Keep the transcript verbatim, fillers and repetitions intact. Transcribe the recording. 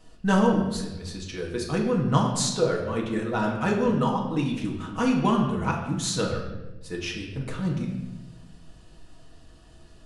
"No," said Missus Jervis, "I will not stir, my dear lamb. I will not leave you. I wonder at you, sir," said she, "and kindly